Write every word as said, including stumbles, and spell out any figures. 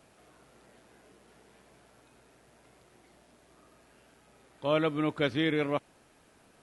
قال ابن كثير